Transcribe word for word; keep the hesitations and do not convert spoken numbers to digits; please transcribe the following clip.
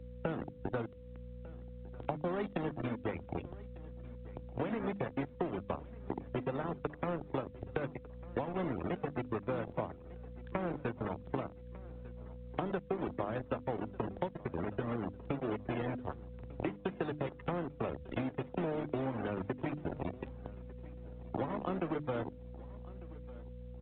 The operation is U J T. When emitter is forward biased, it allows the current flow to circulate, while when the emitter is reverse biased, current does not flow. Under forward bias, the holes from positive emitter move towards the N-type. This facilitates current flow due to small or no depletion pieces. While under reverse